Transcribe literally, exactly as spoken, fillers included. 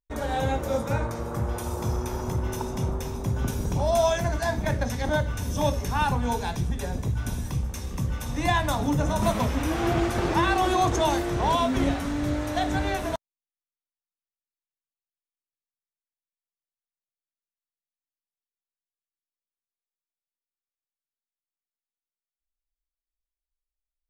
Ó, jönnek az em kettesek ebből. Zsolti, három jogát, figyelj! Diana, húzd az ablakot! Három jó csaj! Ha, milyen? Lecserélted!